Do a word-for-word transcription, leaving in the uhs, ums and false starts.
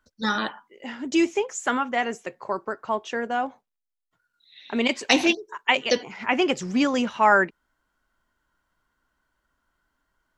not. Do you think some of that is the corporate culture though? I mean, it's, I think, I, the, I think it's really hard.